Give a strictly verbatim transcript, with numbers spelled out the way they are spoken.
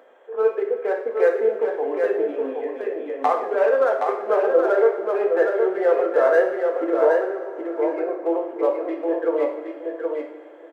देखो कैसे कैसे इनको सहूलतें मिली हुई है। आप जो है ना आपको ना हो जाएगा कितना एक फैक्ट्री में यहाँ पर जा रहे हैं, यहाँ पर जा रहे हैं, प्रॉपर्टी